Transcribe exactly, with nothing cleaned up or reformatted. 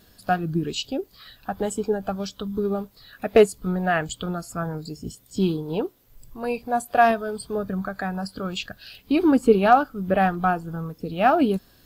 стали дырочки относительно того, что было. Опять вспоминаем, что у нас с вами вот здесь есть тени. Мы их настраиваем, смотрим, какая настроечка. И в материалах выбираем базовый материал.